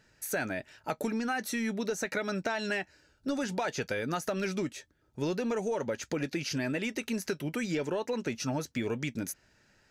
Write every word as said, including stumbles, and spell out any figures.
сцени. А кульмінацією буде сакраментальне «ну ви ж бачите, нас там не ждуть». Володимир Горбач, політичний аналітик Інституту євроатлантичного співробітництва.